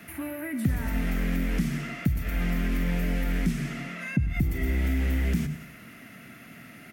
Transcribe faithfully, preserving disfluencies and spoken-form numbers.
For a drive.